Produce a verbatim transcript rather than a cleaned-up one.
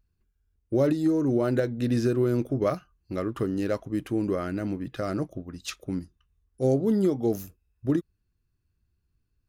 Waliyo oluwandaggirize lw'enkuba nga lutonnyera ku bitundu ana mu bitaano ku buli kikumi. Obunnyogovu buli